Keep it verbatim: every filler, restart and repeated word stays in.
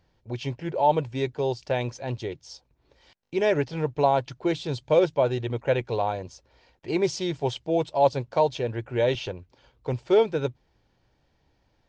which include armored vehicles, tanks, and jets. In a written reply to questions posed by the Democratic Alliance, the M E C for Sports, Arts and Culture and Recreation confirmed that the